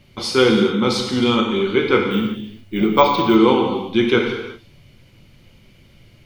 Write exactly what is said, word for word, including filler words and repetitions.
Marcel masculin est rétabli et le parti de l'ordre décapité.